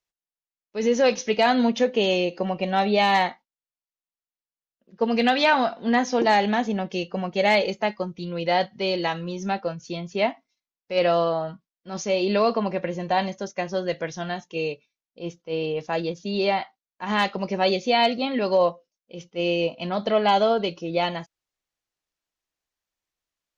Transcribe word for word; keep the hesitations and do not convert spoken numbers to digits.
Pues eso, explicaban mucho que como que no había, como que no había una sola alma, sino que como que era esta continuidad de la misma conciencia, pero no sé, y luego como que presentaban estos casos de personas que este fallecía, ajá, como que fallecía alguien, luego este en otro lado de que ya